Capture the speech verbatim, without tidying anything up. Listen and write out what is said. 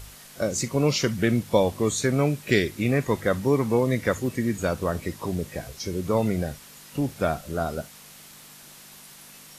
Eh, si conosce ben poco, se non che in epoca borbonica fu utilizzato anche come carcere. Domina tutta la, la